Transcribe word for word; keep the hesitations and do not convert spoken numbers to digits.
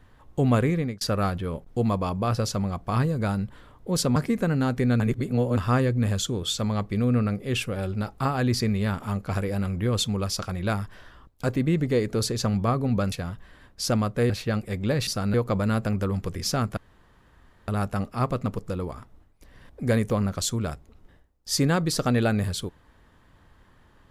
o maririnig sa radyo o mababasa sa mga pahayagan o sa makita na natin na nanibingo o hayag na Jesus sa mga pinuno ng Israel na aalisin niya ang kaharian ng Diyos mula sa kanila at ibibigay ito sa isang bagong bansa sa Mateo siyang Iglesia sa Kabanatang dalawampu't isa, talatang apat na dalawa. Ganito ang nakasulat. Sinabi sa kanila ni Jesus,